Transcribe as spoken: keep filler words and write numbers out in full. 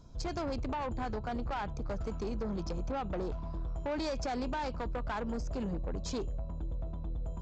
उच्छेद होइतिबा उठा दोकानी को आर्थिक स्थिति दोहली जाइतिबा बेले ओळिए चलिबा एक प्रकार मुश्किल होई पड़िछि।